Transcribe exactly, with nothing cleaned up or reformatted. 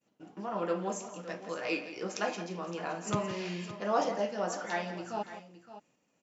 one of the most impactful like it was life changing for me lah so when I watch the entire film I was crying because